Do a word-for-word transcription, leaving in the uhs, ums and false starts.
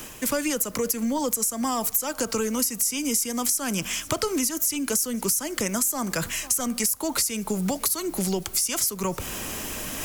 В овец, а против молодца сама овца, которая носит сеня, сено в сани. Потом везет Сенька Соньку с Санькой на санках. Санки скок, Сеньку в бок, Соньку в лоб, все в сугроб.